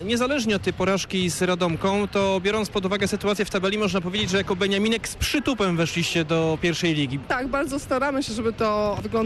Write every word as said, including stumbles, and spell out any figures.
Niezależnie od tej porażki z Radomką, to biorąc pod uwagę sytuację w tabeli, można powiedzieć, że jako Beniaminek z przytupem weszliście do pierwszej ligi. Tak, bardzo staramy się, żeby to wyglądało